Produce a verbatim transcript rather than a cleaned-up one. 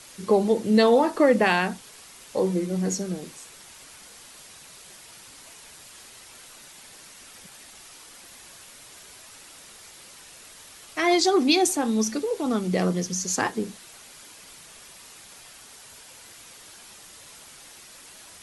Como não acordar ouvindo Racionais. Ah, eu já ouvi essa música. Como que é o nome dela mesmo, você sabe?